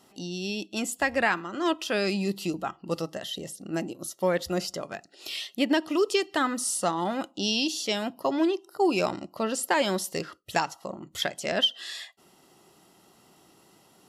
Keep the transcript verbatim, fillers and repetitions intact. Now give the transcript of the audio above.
i Instagrama, no czy YouTube'a, bo to też jest medium społecznościowe. Jednak ludzie tam są i się komunikują, korzystają z tych platform przecież.